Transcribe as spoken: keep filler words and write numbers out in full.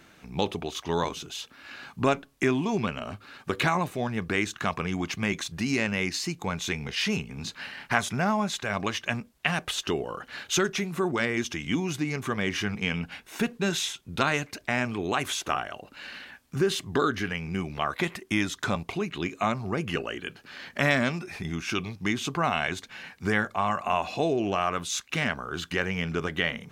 multiple sclerosis. But Illumina, the California-based company which makes D N A sequencing machines, has now established an app store searching for ways to use the information in fitness, diet, and lifestyle. This burgeoning new market is completely unregulated, and, you shouldn't be surprised, there are a whole lot of scammers getting into the game.